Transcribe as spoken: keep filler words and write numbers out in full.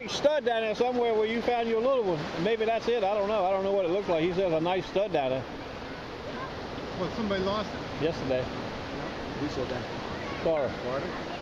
Stud down there somewhere where you found your little one. Maybe that's it. I don't know. I don't know what it looked like. He says a nice stud down there. Well, somebody lost it yesterday. Who said that? Florida. Florida.